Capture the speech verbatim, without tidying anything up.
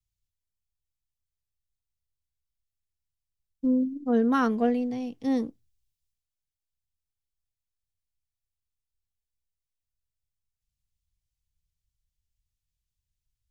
음, 얼마 안 걸리네. 응.